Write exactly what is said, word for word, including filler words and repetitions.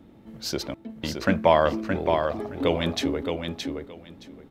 system. The print bar, print bar, go into it, go into it, go into it.